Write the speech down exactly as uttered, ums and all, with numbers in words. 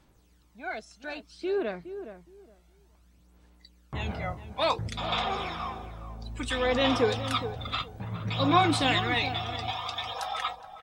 You're a straight shooter. Thank you. Whoa! Just put you right into it. Oh, moonshine, right.